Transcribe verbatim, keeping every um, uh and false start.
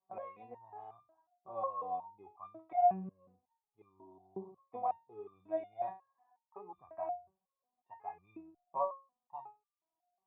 อะไรอย่างเงี้ยใช่ไหมครับเอออยู่ขอนแก่นอยู่จังหวัดอื่นอะไรเงี้ยก็รู้จักกันจากการวิ่งเพราะถ้า